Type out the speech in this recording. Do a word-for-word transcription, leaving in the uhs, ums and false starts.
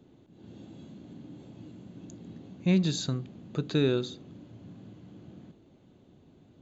эдисон птс